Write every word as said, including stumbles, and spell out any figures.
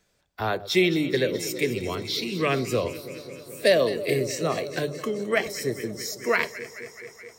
Uh, Julie, the little skinny one, she runs off. Phil is like aggressive and scrappy.